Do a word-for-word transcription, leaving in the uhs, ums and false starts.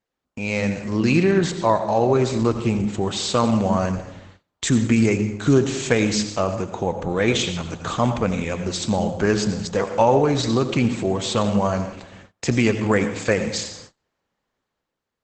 And leaders are always looking for someone to be a good face of the corporation, of the company, of the small business. They're always looking for someone to be a great face.